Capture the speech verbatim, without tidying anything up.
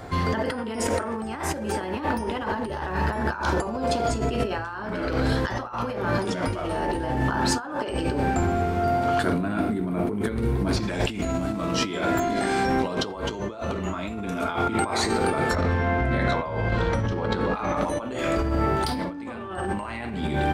Tapi kemudian seperlunya, sebisanya kemudian akan diarahkan ke aku, kamu sensitif ya gitu, atau aku yang akan jadi dia dilempar, selalu kayak gitu. Karena gimana pun kan masih daging, masih manusia. Kalau coba-coba bermain dengan api pasti terbakar. Ya kalau coba-coba ah, apa deh, yang penting kan melayani gitu.